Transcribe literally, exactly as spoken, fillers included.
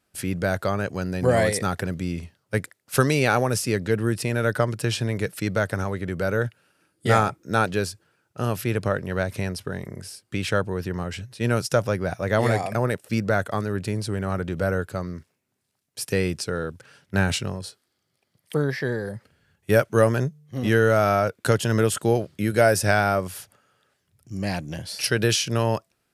feedback on it when they know right. it's not going to be like, for me, I want to see a good routine at our competition and get feedback on how we could do better. Yeah. Not, not just, oh, feet apart in your back handsprings, be sharper with your motions, you know, stuff like that. Like I want to, yeah. I want to feedback on the routine so we know how to do better come states or nationals. For sure. Yep. Roman, hmm. you're uh, coaching a middle school. You guys have madness, traditional